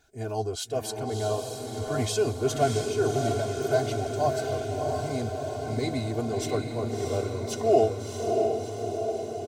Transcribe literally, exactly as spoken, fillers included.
and all this stuff's coming out pretty soon. This time next year, we'll be having factual talks about Halloween, and maybe even they'll start talking about it in school.